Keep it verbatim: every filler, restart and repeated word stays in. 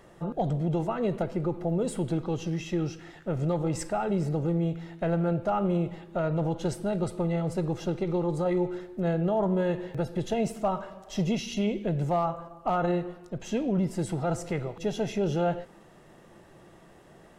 Odbudowanie takiego pomysłu, tylko oczywiście już w nowej skali, z nowymi elementami nowoczesnego, spełniającego wszelkiego rodzaju normy bezpieczeństwa, trzydzieści dwa ary przy ulicy Sucharskiego. Cieszę się, że